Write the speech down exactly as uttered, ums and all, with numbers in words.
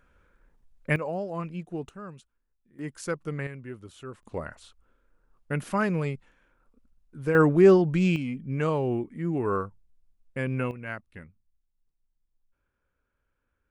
and all on equal terms, except the man be of the serf class. And finally, there will be no ewer and no napkin.